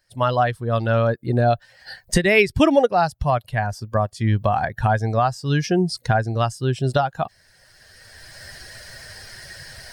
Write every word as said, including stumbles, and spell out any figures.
It's my life. We all know it. You know, today's Put 'em on the Glass podcast is brought to you by Kaizen Glass Solutions, kaizen glass solutions dot com.